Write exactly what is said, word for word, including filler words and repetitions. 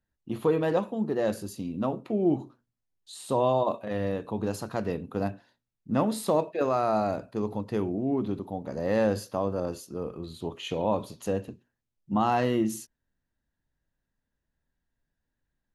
E foi o melhor congresso, assim, não por só é, congresso acadêmico, né? Não só pela, pelo conteúdo do congresso, tal, das, dos workshops, etcétera. Mas